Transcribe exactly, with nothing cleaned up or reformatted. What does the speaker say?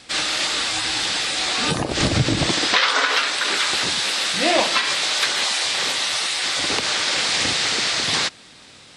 Meu!